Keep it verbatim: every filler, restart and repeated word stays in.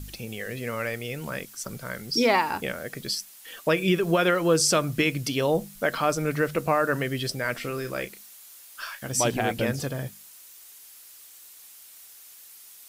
fifteen years, you know what I mean? Like sometimes, yeah, you know, it could just like either whether it was some big deal that caused them to drift apart, or maybe just naturally like, I gotta see Life you happens. again today.